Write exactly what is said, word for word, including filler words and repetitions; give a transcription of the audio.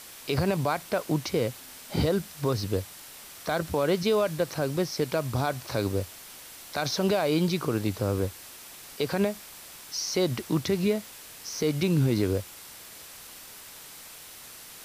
এখানে বারটা উঠে হেল্প বসবে, তারপরে যে ওয়ার্ডটা থাকবে সেটা ভার্ব থাকবে, তার সঙ্গে আইএনজি করে দিতে হবে। এখানে সেড উঠে গিয়ে শেডিং হয়ে যাবে।